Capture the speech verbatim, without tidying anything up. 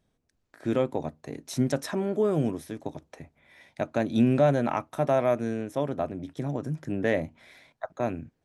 그럴 것 같아. 진짜 참고용으로 쓸 것 같아. 약간 인간은 악하다라는 썰을 나는 믿긴 하거든. 근데 약간